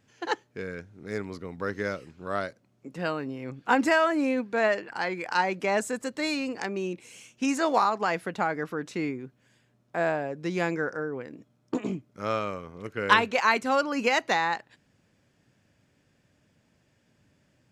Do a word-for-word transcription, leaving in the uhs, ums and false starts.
Yeah, animal's gonna break out and riot. I'm telling you. I'm telling you, but I I guess it's a thing. I mean, he's a wildlife photographer too. Uh, the younger Irwin. Oh, okay. I, I totally get that.